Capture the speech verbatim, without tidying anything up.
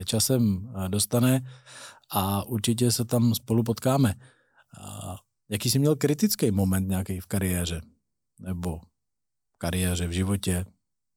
časem dostane a určitě se tam spolu potkáme. A jaký jsi měl kritický moment nějaký v kariéře? Nebo v kariéře, v životě?